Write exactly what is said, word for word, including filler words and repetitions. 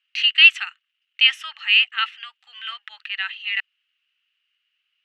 ठिकै छ, त्यसो भए आफ्नो कुम्लो बोकेर हिँड।